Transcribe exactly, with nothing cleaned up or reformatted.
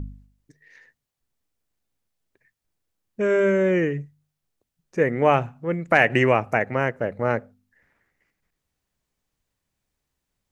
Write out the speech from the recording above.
เฮ้ยเจ๋งว่ะมันแปลกดีว่ะแปลกมากแปลกมาก